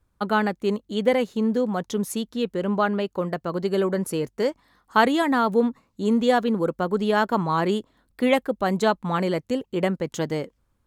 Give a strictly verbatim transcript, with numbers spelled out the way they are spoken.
மாகாணத்தின் இதர ஹிந்து மற்றும் சீக்கிய பெரும்பான்மை கொண்ட பகுதிகளுடன் சேர்த்து, ஹரியானாவும் இந்தியாவின் ஒரு பகுதியாக மாறி கிழக்கு பஞ்சாப் மாநிலத்தில் இடம்பெற்றது.